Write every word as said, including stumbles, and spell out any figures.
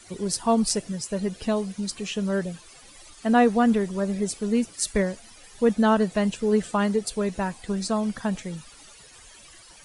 It was homesickness that had killed Mister Shimerda, and I wondered whether his released spirit would not eventually find its way back to his own country.